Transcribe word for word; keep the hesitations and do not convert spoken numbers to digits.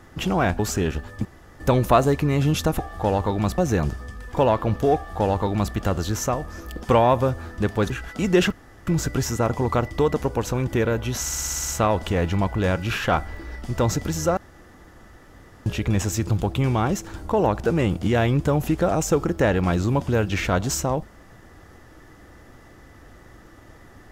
não é, ou seja, então faz aí que nem a gente tá coloca algumas fazendo, coloca um pouco, coloca algumas pitadas de sal, prova, depois e deixa se precisar colocar toda a proporção inteira de sal, que é de uma colher de chá. Então se precisar sentir que necessita um pouquinho mais, coloque também, e aí então fica a seu critério, mais uma colher de chá de sal.